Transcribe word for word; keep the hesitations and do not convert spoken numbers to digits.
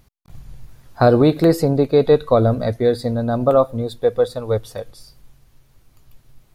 Her weekly syndicated column appears in a number of newspapers and websites.